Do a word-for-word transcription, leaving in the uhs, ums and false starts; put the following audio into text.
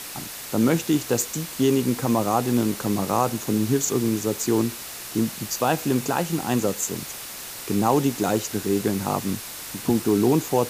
an. Dann möchte ich, dass diejenigen Kameradinnen und Kameraden von den Hilfsorganisationen, die im Zweifel im gleichen Einsatz sind, genau die gleichen Regeln haben in puncto Lohnfortzahlung